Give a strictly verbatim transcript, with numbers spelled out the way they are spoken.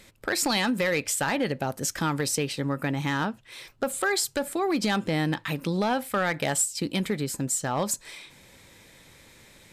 Personally, I'm very excited about this conversation we're going to have. But first, before we jump in, I'd love for our guests to introduce themselves.